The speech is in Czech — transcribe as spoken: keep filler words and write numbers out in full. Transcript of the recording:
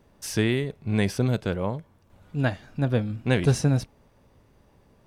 si nejsem hetero? Ne, nevím. Nevíš? To si nes...